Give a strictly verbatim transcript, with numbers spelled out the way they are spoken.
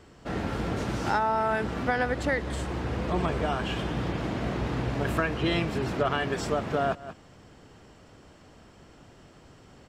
Uh, in front of a church. Oh my gosh. My friend James is behind us, left uh